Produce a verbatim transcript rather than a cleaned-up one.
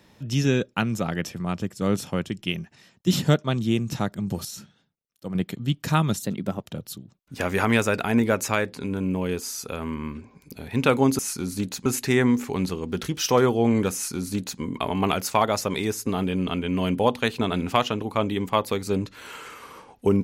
Diese Ansagethematik soll es heute gehen. Dich hört man jeden Tag im Bus. Dominik, wie kam es denn überhaupt dazu? Ja, wir haben ja seit einiger Zeit ein neues ähm, Hintergrundsystem für unsere Betriebssteuerung. Das sieht man als Fahrgast am ehesten an den, an den neuen Bordrechnern, an den Fahrscheindruckern, die im Fahrzeug sind. Und